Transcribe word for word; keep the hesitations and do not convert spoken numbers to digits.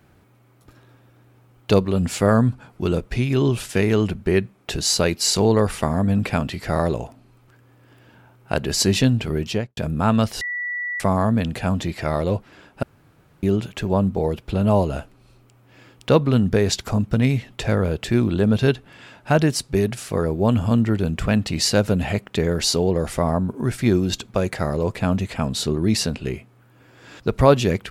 Dublin firm will appeal failed bid to site solar farm in County Carlow. A decision to reject a mammoth farm in County Carlow has appealed to An Bord Pleanála. Dublin-based company Terra two Limited had its bid for a one hundred twenty-seven hectare solar farm refused by Carlow County Council recently. The project